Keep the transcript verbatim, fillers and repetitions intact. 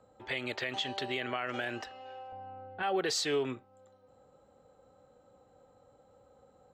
paying attention to the environment. I would assume